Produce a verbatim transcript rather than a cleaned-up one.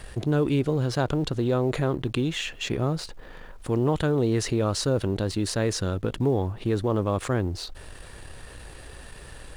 "And no evil has happened to the young Count de Guiche?" she asked. "For not only is he our servant, as you say, sir, but more, he is one of our friends."